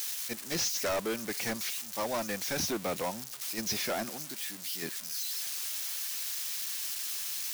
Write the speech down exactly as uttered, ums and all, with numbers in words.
Mit Mistgabeln bekämpften Bauern den Fesselballon, den sie für ein Ungetüm hielten.